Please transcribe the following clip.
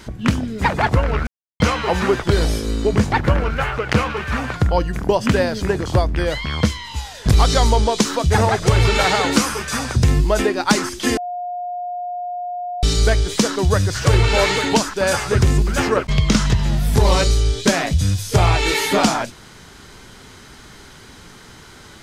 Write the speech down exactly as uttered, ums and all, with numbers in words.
I'm with this. What we going up the W? All you bust ass niggas out there. I got my motherfucking homeboys in the house. My nigga Ice Cube. Back to set the record straight for all these bust ass niggas who be trippin'. Front, back, side to side.